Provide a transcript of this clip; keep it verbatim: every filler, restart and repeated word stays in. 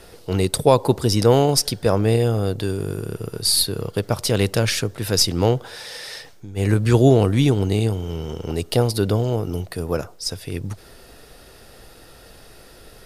On est trois coprésidents, ce qui permet de se répartir les tâches plus facilement. Mais le bureau en lui, on est, on, on est quinze dedans, donc voilà, ça fait beaucoup.